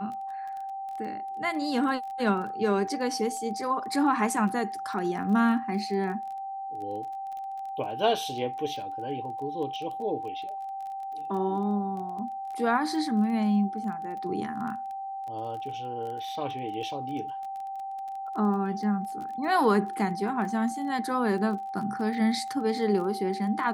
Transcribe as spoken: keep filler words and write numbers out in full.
对，那你以后有有这个学习之后之后还想再考研吗？还是我短暂时间不想，可能以后工作之后会想。哦，主要是什么原因不想再读研了？呃，就是上学已经上腻了。哦，这样子，因为我感觉好像现在周围的本科生，特别是留学生，大